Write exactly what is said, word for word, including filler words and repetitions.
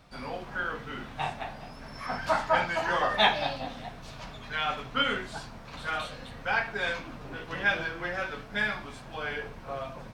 an old pair of boots in the yard. Now the boots, now back then we had the, we had the panel display uh,